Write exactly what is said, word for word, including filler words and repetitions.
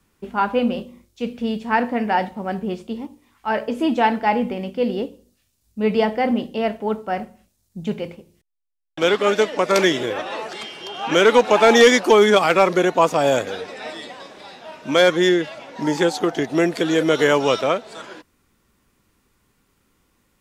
लिफाफे में चिट्ठी झारखंड राजभवन भेज दी है और इसी जानकारी देने के लिए मीडियाकर्मी एयरपोर्ट पर जुटे थे। मेरे को अभी तक पता नहीं है, मेरे को पता नहीं है कि कोई आर्डर मेरे पास आया है। मैं अभी मिसेस को ट्रीटमेंट के लिए मैं गया हुआ था।